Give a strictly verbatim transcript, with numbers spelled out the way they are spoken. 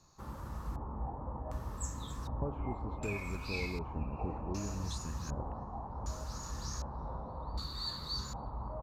Such was the state of the coalition which William was thinking of.